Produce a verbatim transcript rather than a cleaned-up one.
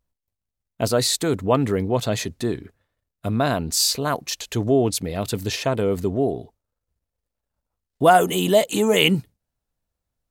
As I stood wondering what I should do, a man slouched towards me out of the shadow of the wall. "Won't he let you in?"